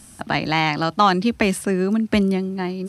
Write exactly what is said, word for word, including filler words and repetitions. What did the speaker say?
ใบแรกแล้วตอนที่ไปซื้อมันเป็นยังไง